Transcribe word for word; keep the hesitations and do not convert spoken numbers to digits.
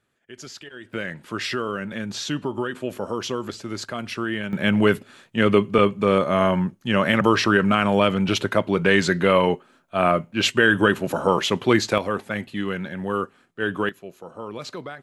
It's a scary thing for sure, and and super grateful for her service to this country, and and with you know the the the um you know anniversary of nine eleven just a couple of days ago, uh, just very grateful for her. So please tell her thank you, and and we're very grateful for her. Let's go back.